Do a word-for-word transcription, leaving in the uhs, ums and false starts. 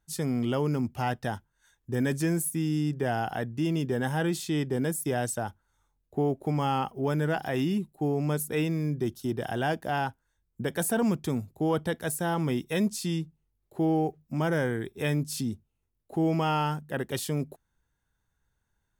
cin launin fata, da na jinsi, da addini, da na harshe, da na siyasa, ko kuma wani ra'ayi ko matsayin da ke da alaƙa da ƙasar mutum ko wata ƙasa mai ‘yanci ko marar ‘yanci, ko ma ƙarƙashin